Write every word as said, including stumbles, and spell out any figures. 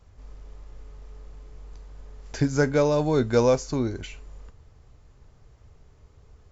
ты за головой голосуешь